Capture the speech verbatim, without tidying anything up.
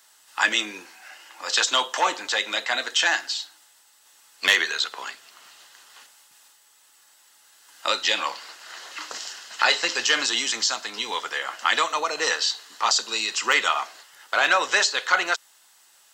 I mean, there's just no point in taking that kind of a chance. Maybe there's a point. Look, General, I think the Germans are using something new over there. I don't know what it is. Possibly it's radar. But I know this, they're cutting us